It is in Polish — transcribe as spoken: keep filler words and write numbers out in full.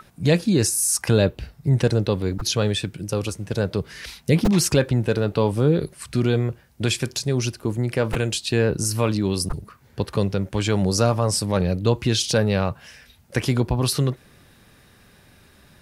Jaki jest sklep internetowy? Trzymajmy się cały czas internetu. Jaki był sklep internetowy, w którym doświadczenie użytkownika wręcz cię zwaliło z nóg pod kątem poziomu zaawansowania, dopieszczenia, takiego po prostu no,